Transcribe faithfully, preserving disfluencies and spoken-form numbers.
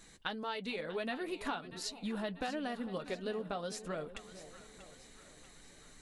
And my dear, whenever he comes, you had better let him look at little Bella's throat.